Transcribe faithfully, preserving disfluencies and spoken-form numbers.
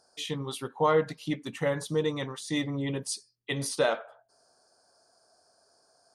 was required to keep the transmitting and receiving units in step.